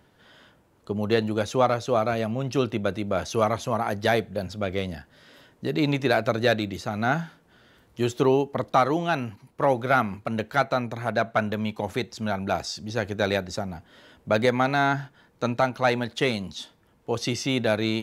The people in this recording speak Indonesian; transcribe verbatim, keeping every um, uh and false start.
Kemudian juga suara-suara yang muncul tiba-tiba, suara-suara ajaib dan sebagainya. Jadi ini tidak terjadi di sana. Justru pertarungan program pendekatan terhadap pandemi COVID sembilan belas. Bisa kita lihat di sana. Bagaimana tentang climate change, posisi dari